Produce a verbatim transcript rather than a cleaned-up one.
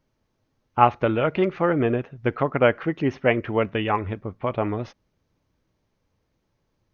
After lurking for a minute, the crocodile quickly sprang toward the young hippopotamus.